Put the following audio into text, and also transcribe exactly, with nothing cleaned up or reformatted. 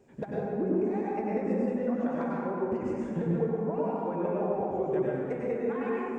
that the wicked in this city shall have no peace. They will run when no one pursues them. In the night